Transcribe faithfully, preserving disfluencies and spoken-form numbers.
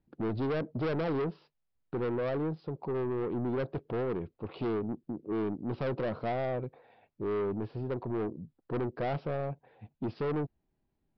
nos llegan, llegan aliens, pero los aliens son como inmigrantes pobres, porque eh, no saben trabajar, eh, necesitan como ponen casa y son un